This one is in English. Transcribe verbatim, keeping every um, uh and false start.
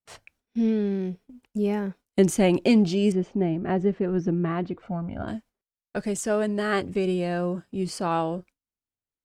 Hmm. Yeah. And saying, in Jesus' name, as if it was a magic formula. Okay, so in that video, you saw